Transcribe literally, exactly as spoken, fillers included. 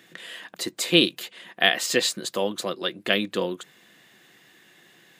to take uh, assistance dogs like, like guide dogs